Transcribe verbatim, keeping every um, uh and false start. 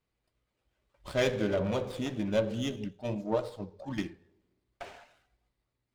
Près de la moitié des navires du convoi sont coulés.